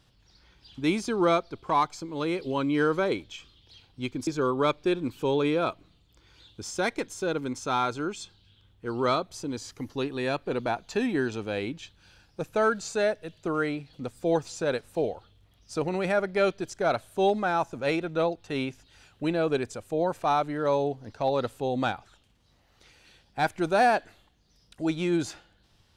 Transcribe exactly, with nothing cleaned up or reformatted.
These erupt approximately at one year of age. You can see these are erupted and fully up. The second set of incisors erupts and is completely up at about two years of age. The third set at three, and the fourth set at four. So when we have a goat that's got a full mouth of eight adult teeth, we know that it's a four or five year old and call it a full mouth. After that, we use